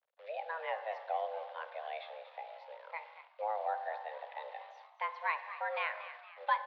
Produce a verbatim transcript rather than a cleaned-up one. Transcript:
Vietnam has this golden population phase now. Right. More workers than dependents. That's right, for now. But